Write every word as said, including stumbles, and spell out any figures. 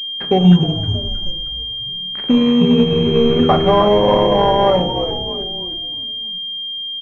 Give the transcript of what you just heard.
ขอโทษ